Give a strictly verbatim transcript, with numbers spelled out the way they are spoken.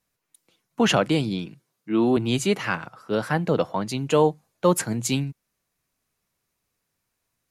不少电影，如尼基塔和憨豆的黄金周，都曾经